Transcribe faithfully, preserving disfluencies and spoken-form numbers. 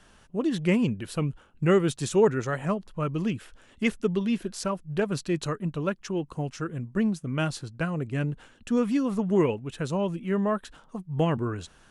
What is gained if some nervous disorders are helped by belief, if the belief itself devastates our intellectual culture and brings the masses down again to a view of the world which has all the earmarks of barbarism?